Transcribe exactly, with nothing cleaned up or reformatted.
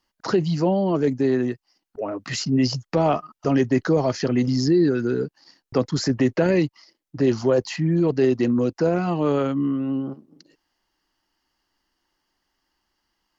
très vivant, avec des... Bon, en plus, il n'hésite pas dans les décors à faire l'Élysée, euh, dans tous ces détails, des voitures, des, des motards. Euh...